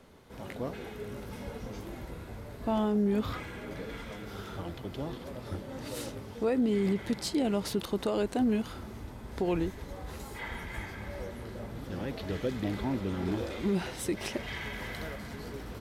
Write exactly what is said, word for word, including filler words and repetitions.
Par quoi? Par un mur. Par un trottoir? Ouais, mais il est petit, alors ce trottoir est un mur pour lui. C'est vrai qu'il doit pas être bien grand, le bonhomme. Ouais, c'est clair.